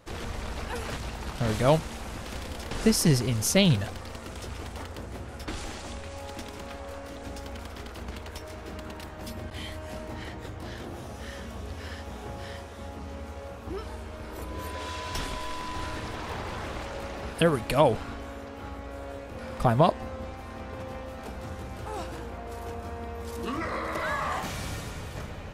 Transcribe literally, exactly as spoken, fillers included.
There we go. This is insane. There we go. Climb up.